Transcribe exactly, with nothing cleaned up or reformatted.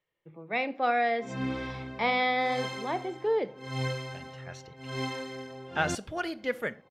beautiful rainforest, and life is good. Fantastic. Uh, support Hit Different.